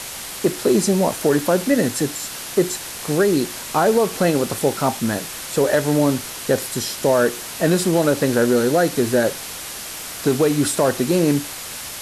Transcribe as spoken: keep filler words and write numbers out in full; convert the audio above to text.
It plays in what, forty-five minutes. It's it's great. I love playing it with the full complement, so everyone gets to start. And this is one of the things I really like, is that the way you start the game,